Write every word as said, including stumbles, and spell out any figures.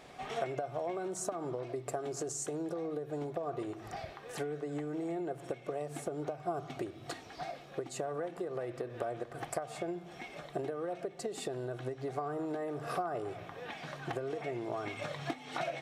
and the whole ensemble becomes a single living body through the union of the breath and the heartbeat, which are regulated by the percussion and a repetition of the divine name Hai, the living one.